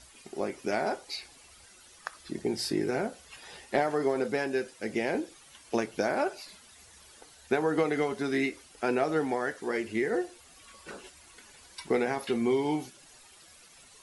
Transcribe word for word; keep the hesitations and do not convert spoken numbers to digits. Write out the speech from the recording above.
like that. You can see that. And we're going to bend it again, like that. Then we're going to go to the another mark right here. We're going to have to move